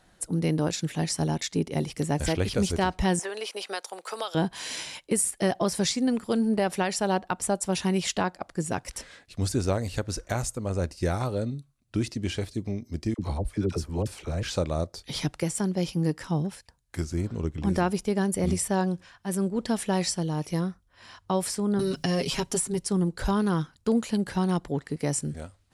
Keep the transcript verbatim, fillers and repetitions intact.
um den deutschen Fleischsalat steht, ehrlich gesagt. Ja, seit ich mich da persönlich nicht mehr drum kümmere, ist äh, aus verschiedenen Gründen der Fleischsalatabsatz wahrscheinlich stark abgesackt. Ich muss dir sagen, ich habe das erste Mal seit Jahren durch die Beschäftigung mit dir überhaupt wieder das Wort Fleischsalat. Ich habe gestern welchen gekauft. Gesehen oder gelesen. Und darf ich dir ganz ehrlich hm. sagen, also ein guter Fleischsalat, ja, auf so einem, äh, ich habe das mit so einem Körner, dunklen Körnerbrot gegessen. Ja.